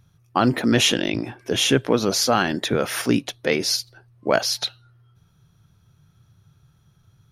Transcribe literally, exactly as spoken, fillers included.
On commissioning, the ship was assigned to a fleet based west.